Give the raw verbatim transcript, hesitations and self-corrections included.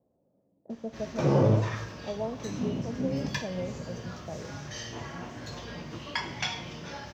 As a photographer, I want to view complex colors as inspired.